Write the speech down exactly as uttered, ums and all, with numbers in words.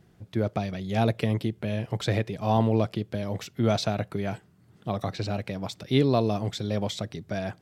työpäivän jälkeen kipeä, onko se heti aamulla kipeä, onko yösärkyjä, alkaako se särkeä vasta illalla, onko se levossa kipeä,